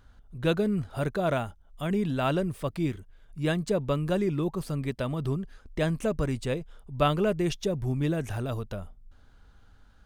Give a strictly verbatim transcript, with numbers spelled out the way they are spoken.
गगन हरकारा आणि लालन फकीर यांच्या बंगाली लोकसंगीतामधून त्यांचा परिचय बांगलादेशच्या भूमीला झाला होता.